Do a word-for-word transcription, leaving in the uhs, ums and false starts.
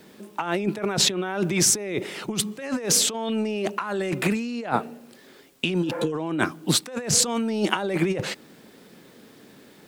A Internacional dice: ustedes son mi alegría y mi corona. Ustedes son mi alegría.